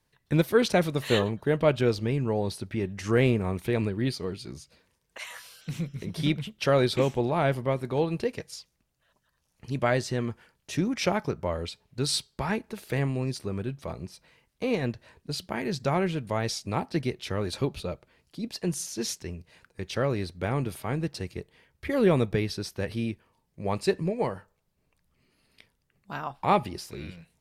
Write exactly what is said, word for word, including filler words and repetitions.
In the first half of the film, Grandpa Joe's main role is to be a drain on family resources and keep Charlie's hope alive about the golden tickets. He buys him two chocolate bars despite the family's limited funds, and despite his daughter's advice not to get Charlie's hopes up, keeps insisting that Charlie is bound to find the ticket purely on the basis that he wants it more. Wow. Obviously, mm.